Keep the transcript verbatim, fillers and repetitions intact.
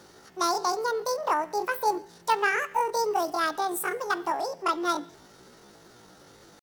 để đẩy nhanh tiến độ tiêm vaccine, trong đó ưu tiên người già trên sáu mươi lăm tuổi, bệnh nền.